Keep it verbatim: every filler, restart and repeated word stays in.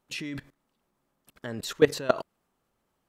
YouTube and Twitter